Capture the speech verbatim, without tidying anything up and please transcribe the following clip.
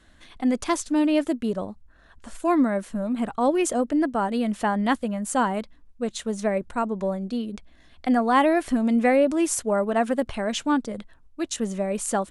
and the testimony of the beadle, the former of whom had always opened the body and found nothing inside, which was very probable indeed, and the latter of whom invariably swore whatever the parish wanted, which was very self